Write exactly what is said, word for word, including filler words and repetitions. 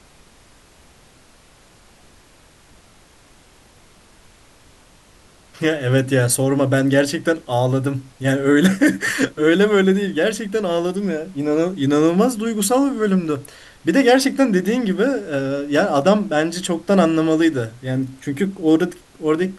Ya evet ya, sorma, ben gerçekten ağladım. Yani öyle öyle böyle değil. Gerçekten ağladım ya. İnanıl inanılmaz duygusal bir bölümdü. Bir de gerçekten dediğin gibi e, ya adam bence çoktan anlamalıydı. Yani çünkü orada oradaki